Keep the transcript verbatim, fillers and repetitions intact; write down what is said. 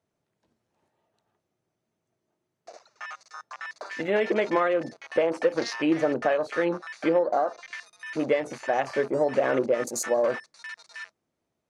Did you know you can make Mario dance different speeds on the title screen? If you hold up, he dances faster. If you hold down, he dances slower.